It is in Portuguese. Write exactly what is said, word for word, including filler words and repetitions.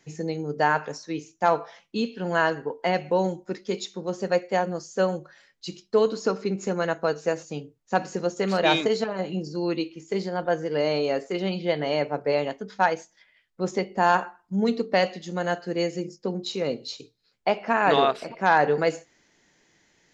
pensando em mudar para a Suíça e tal, ir para um lago é bom porque, tipo, você vai ter a noção de que todo o seu fim de semana pode ser assim. Sabe, se você morar, Sim. seja em Zurique, seja na Basileia, seja em Geneva, Berna, tudo faz, você tá muito perto de uma natureza estonteante. É caro, Nossa. é caro, mas